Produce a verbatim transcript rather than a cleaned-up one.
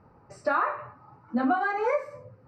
Start. Number one is